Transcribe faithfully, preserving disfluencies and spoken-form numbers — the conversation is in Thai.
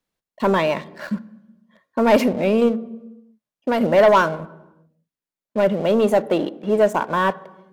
ทำไมอะ ทำไมถึงไม่ ทำไมถึงไม่ระวัง ทำไมถึงไม่มีสติที่จะสามารถ